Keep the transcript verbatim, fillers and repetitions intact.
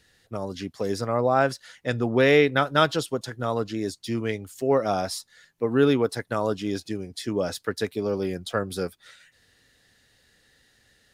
technology plays in our lives, and the way not not just what technology is doing for us, but really what technology is doing to us, particularly in terms of